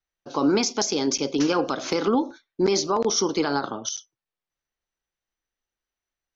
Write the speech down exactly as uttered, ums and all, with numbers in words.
Com més paciència tingueu per fer-lo, més bo us sortirà l'arròs.